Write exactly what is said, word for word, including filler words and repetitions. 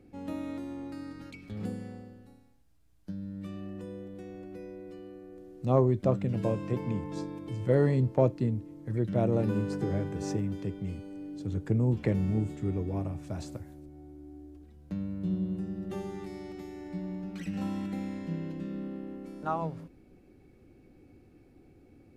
Now we're talking about techniques. It's very important every paddler needs to have the same technique so the canoe can move through the water faster. Now